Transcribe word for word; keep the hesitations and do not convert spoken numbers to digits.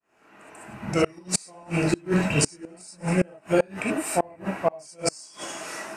The rules of eligible precedence only apply to forward passes.